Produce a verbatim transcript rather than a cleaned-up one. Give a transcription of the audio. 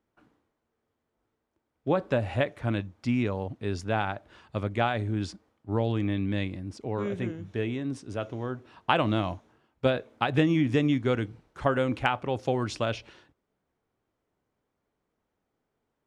What the heck kind of deal is that of a guy who's rolling in millions or mm-hmm. I think billions? Is that the word? I don't know. But I, then you then you go to Cardone Capital forward slash